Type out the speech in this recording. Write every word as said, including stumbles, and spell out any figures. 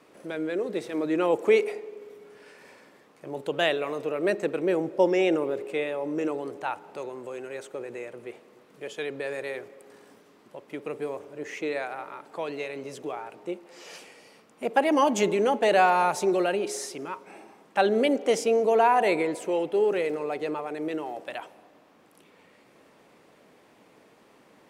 Benvenuti, siamo di nuovo qui, che è molto bello, naturalmente per me un po' meno perché ho meno contatto con voi, non riesco a vedervi. Mi piacerebbe avere un po' più proprio riuscire a cogliere gli sguardi. E parliamo oggi di un'opera singolarissima, talmente singolare che il suo autore non la chiamava nemmeno opera.